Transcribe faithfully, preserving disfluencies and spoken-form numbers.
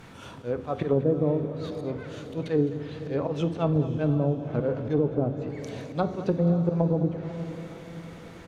papierowego, tutaj odrzucamy zbędną biurokrację. Nadto te pieniądze mogą być